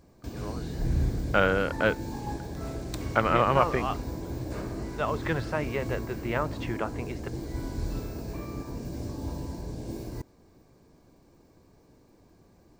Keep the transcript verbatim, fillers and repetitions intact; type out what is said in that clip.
Uh, uh, and, yeah, and no, I think... I, I was going to say, yeah, that the, the altitude, I think, is the...